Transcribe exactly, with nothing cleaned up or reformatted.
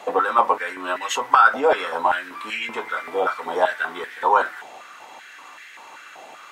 un problema porque hay un hermoso patio y además hay un quincho, claro, todas las comodidades también, pero bueno.